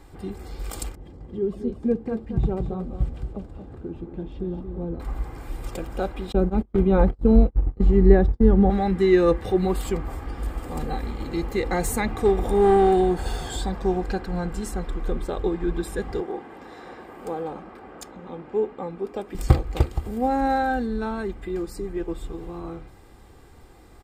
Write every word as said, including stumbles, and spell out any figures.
J'ai aussi le tapis jardin oh, que j'ai caché là, voilà. Le tapis jardin qui vient à Action, je l'ai acheté au moment des euh, promotions. Voilà, il était à cinq euros quatre-vingt-dix, un truc comme ça, au lieu de sept euros. Voilà, un beau, un beau tapis de jardin. Voilà, et puis aussi il recevoir